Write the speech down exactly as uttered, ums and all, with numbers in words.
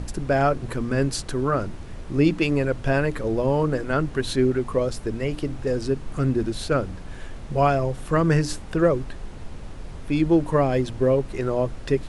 about and commenced to run, leaping in a panic alone and unpursued across the naked desert under the sun, while from his throat feeble cries broke in articulate